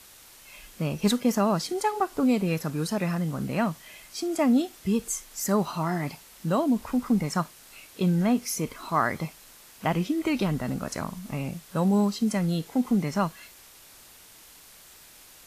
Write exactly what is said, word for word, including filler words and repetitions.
네, 계속해서 심장박동에 대해서 묘사를 하는 건데요. 심장이 beats so hard, 너무 쿵쿵대서 it makes it hard, 나를 힘들게 한다는 거죠. 네, 너무 심장이 쿵쿵대서